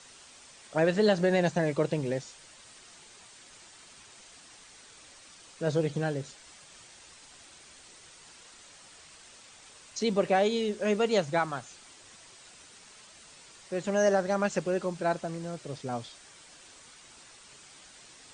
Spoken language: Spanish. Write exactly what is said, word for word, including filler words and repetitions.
A veces las venden hasta en el Corte Inglés. Las originales. Sí, porque hay, hay varias gamas. Pero es una de las gamas se puede comprar también en otros lados.